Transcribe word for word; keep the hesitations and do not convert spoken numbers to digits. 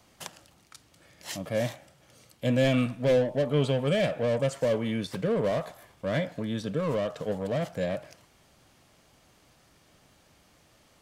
Okay? And then, well, what goes over that? Well, that's why we use the Durarock, right? We use the Durarock to overlap that.